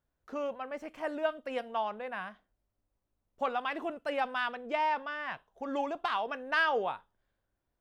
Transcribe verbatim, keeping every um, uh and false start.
คือมันไม่ใช่แค่เรื่องเตียงนอนด้วยนะผลไม้ที่คุณเตรียมมามันแย่มากคุณรู้หรือเปล่าว่ามันเน่าอ่ะ